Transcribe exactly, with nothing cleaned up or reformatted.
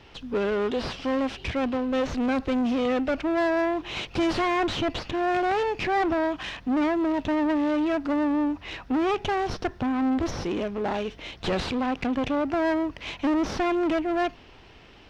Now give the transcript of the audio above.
This world is full of trouble, there's nothing here but woe. 'Tis hardships, toil and trouble, no matter where you go. We're cast upon the sea of life, just like a little boat, and some get wrecked